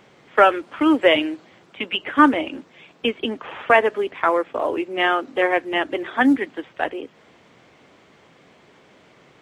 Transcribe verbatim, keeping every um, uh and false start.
from proving to becoming is incredibly powerful. We've now, there have now been hundreds of studies